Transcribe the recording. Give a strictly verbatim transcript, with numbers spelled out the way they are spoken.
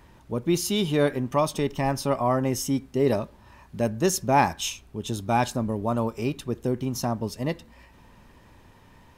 What we see here in prostate cancer R N A-seq data, that this batch, which is batch number one oh eight with thirteen samples in it,